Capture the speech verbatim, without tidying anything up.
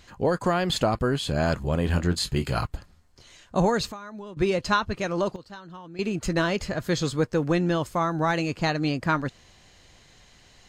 or Crime Stoppers at one eight hundred speak up. A horse farm will be a topic at a local town hall meeting tonight. Officials with the Windmill Farm Riding Academy in conversation